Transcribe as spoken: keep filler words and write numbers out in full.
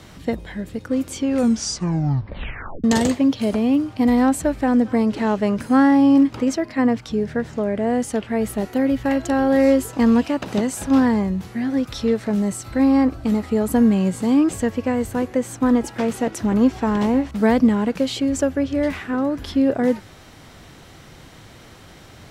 Fit perfectly too. I'm so... Not even kidding. And I also found the brand Calvin Klein. These are kind of cute for Florida, so priced at thirty-five dollars. And look at this one. Really cute from this brand, and it feels amazing. So if you guys like this one, it's priced at twenty-five dollars. Red Nautica shoes over here. How cute are